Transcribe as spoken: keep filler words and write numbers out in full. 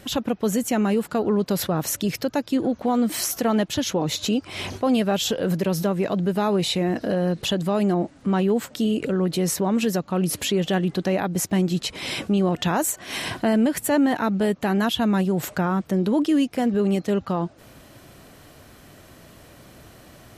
Nasza propozycja Majówka u Lutosławskich to taki ukłon w stronę przeszłości, ponieważ w Drozdowie odbywały się przed wojną majówki. Ludzie z Łomży, z okolic przyjeżdżali tutaj, aby spędzić miło czas. My chcemy, aby ta nasza majówka, ten długi weekend był nie tylko